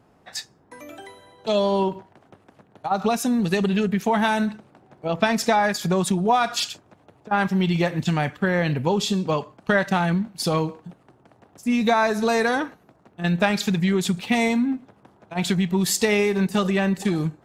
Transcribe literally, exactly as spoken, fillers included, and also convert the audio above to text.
So, God bless him, was able to do it beforehand. Well, thanks, guys, for those who watched. Time for me to get into my prayer and devotion. Well, prayer time. So, see you guys later. And thanks for the viewers who came. Thanks for people who stayed until the end, too.